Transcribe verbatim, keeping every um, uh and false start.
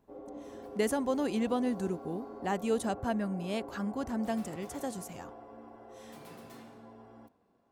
내선번호 일 번을 누르고 라디오 좌파 명리의 광고 담당자를 찾아주세요.